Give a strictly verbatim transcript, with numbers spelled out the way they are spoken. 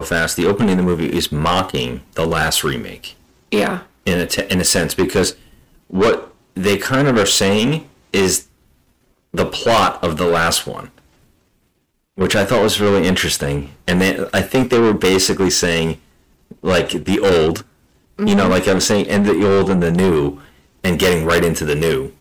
fast. The opening of the movie is mocking the last remake. Yeah. In a t- in a sense, because what they kind of are saying is the plot of the last one, which I thought was really interesting. And they, I think they were basically saying, like, the old, mm-hmm. you know, like I was saying, and the old and the new, and getting right into the new.